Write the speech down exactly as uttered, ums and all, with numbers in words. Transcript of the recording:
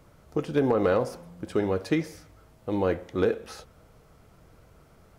Put it in my mouth, between my teeth and my lips.